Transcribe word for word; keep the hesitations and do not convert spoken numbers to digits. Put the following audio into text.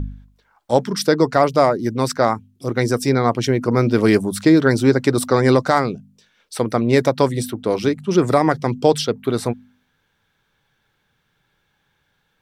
Oprócz tego każda jednostka organizacyjna na poziomie komendy wojewódzkiej organizuje takie doskonalenie lokalne. Są tam nieetatowi instruktorzy, którzy w ramach tam potrzeb, które są